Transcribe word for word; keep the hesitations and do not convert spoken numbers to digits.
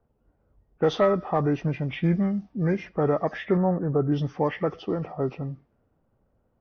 Deshalb habe ich mich entschieden, mich bei der Abstimmung über diesen Vorschlag zu enthalten.